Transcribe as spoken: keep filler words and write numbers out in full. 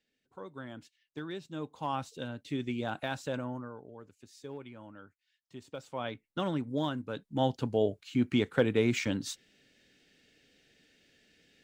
programs, there is no cost uh, to the uh, asset owner or the facility owner to specify not only one, but multiple C U P E accreditations.